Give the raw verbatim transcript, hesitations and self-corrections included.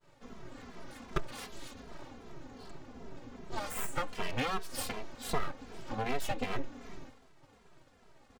Okay, now let's see. So, I'm going to ask you again.